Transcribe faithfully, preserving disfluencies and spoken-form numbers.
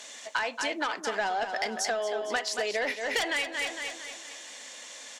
I did I not develop, not develop until, until much later. later. And I,